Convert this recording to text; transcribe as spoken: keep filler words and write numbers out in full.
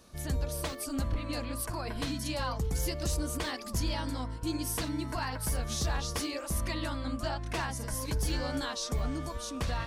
Центр солнца, например, людской идеал. Все точно знают, где оно, и не сомневаются в жажде, раскаленном до отказа светила нашего. Ну, в общем, да,